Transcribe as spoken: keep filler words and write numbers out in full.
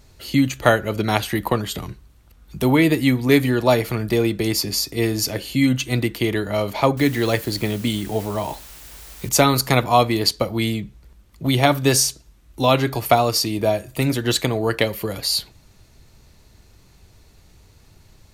huge part of the Mastery Cornerstone. The way that you live your life on a daily basis is a huge indicator of how good your life is going to be overall. It sounds kind of obvious, but we we have this logical fallacy that things are just going to work out for us.